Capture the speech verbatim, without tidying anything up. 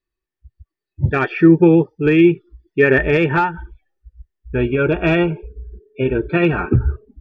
Dashuvu li Yoda Eha, the Yoda E, Edo Teha.